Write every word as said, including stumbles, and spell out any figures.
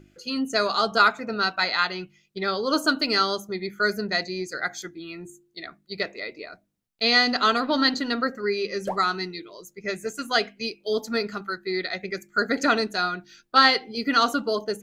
protein. So I'll doctor them up by adding, you know, a little something else, maybe frozen veggies or extra beans. You know, you get the idea. And honorable mention number three is ramen noodles, because this is like the ultimate comfort food. I think it's perfect on its own, but you can also bulk this